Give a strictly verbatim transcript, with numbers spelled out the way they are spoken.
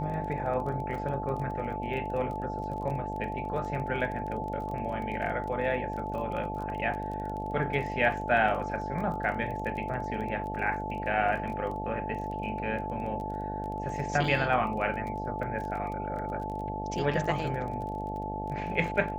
me he fijado, pues incluso la cosmetología y todos los procesos como estéticos, siempre la gente busca como emigrar a Corea y hacer todo lo demás allá. Porque si hasta, o sea, hacen unos cambios estéticos en cirugías plásticas, en productos de skin, que es como, o sea, si están sí. bien a la vanguardia, me sorprende esa onda, la verdad. Sí, y voy a consumir un...